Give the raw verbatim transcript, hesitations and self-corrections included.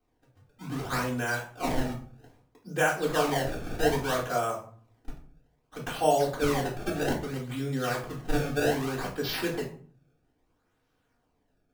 behind that. Um, that was almost sort of like a, a tall tale of football from a junior. I performed very, very specific